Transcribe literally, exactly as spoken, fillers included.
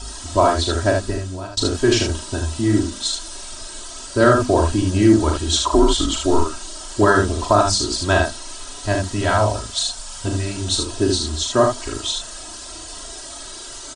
Visor had been less efficient than Hugh's. Therefore he knew what his courses were, where the classes met, and the hours, the names of his instructors.